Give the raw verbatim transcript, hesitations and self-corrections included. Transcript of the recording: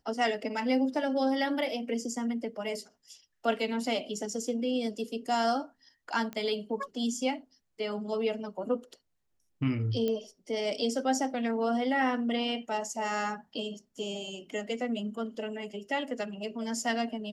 O sea, lo que más les gusta a los Juegos del Hambre es precisamente por eso. Porque, no sé, quizás se sienten identificados ante la injusticia de un gobierno corrupto. Mm. Este, y eso pasa con los Juegos del Hambre, pasa, este, creo que también con Trono de Cristal, que también es una saga que a mí